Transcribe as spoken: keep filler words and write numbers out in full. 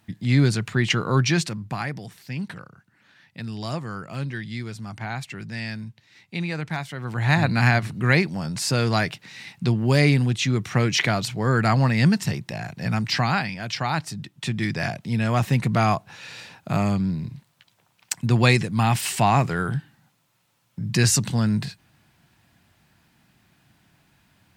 you as a preacher or just a Bible thinker and lover under you as my pastor than any other pastor I've ever had, and I have great ones. So, like, the way in which you approach God's Word, I want to imitate that, and I'm trying. I try to to do that. You know, I think about um, the way that my father disciplined